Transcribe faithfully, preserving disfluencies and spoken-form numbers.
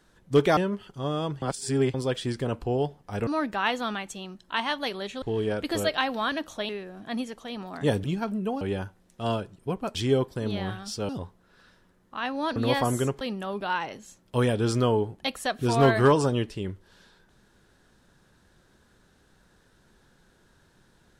Look at him. Um, Cecilia sounds like she's gonna pull. I don't. More guys on my team. I have like literally pull yet because but... like I want a Claymore, and he's a Claymore. Yeah, you have no. Oh yeah. Uh, what about Geo Claymore? Yeah. So. I want. I don't know yes, if I'm gonna play no guys. Oh yeah, there's no. Except there's for... no girls on your team.